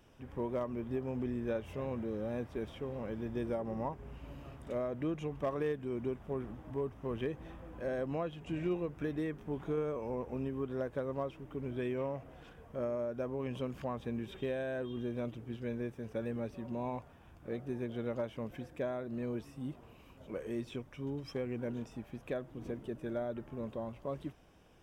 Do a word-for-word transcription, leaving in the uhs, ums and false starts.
du programme de démobilisation, de réinsertion et de désarmement. Euh, d'autres ont parlé de d'autres pro projets. Euh, moi, j'ai toujours plaidé pour que, au, au niveau de la Casamance, pour que nous ayons euh, d'abord une zone franche industrielle où les entreprises viendraient s'installer massivement avec des exonérations fiscales, mais aussi et surtout faire une amnistie fiscale pour celles qui étaient là depuis longtemps. Je pense qu'il